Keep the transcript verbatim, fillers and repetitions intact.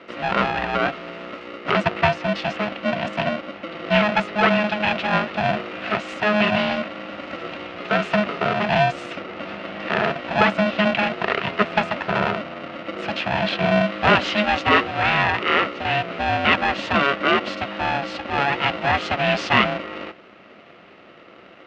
There's a person, she's like missing. Yeah, this brilliant imager has so many possibilities. It wasn't hindered by the physical situation. Well, she was not aware of them, never saw obstacles or adversities, and